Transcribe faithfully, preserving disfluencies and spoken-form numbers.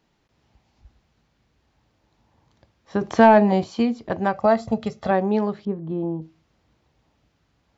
социальная сеть одноклассники стромилов евгений